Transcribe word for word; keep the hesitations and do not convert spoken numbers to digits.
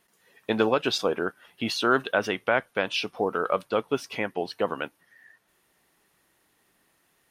In the legislature, he served as a backbench supporter of Douglas Campbell's government.